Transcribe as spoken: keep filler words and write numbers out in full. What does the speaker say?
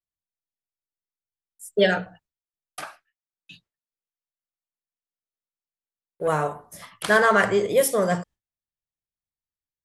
Sì, eh. Wow. No, no, ma io sono d'accordo.